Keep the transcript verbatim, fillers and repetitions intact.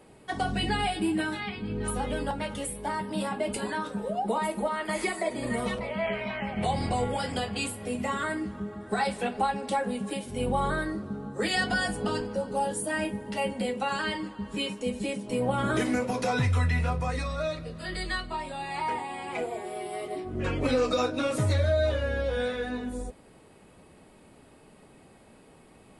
Up in already now, so do not make it start me, I beg you now. Boy, go on, you ready now. Bumble one, not this the done. Rifle pan carry fifty-one. Real bus back to call side, Glen the van, fifty fifty-one. Give me put a liquor din up on your head. Liquor din up on your head. We don't got no sense.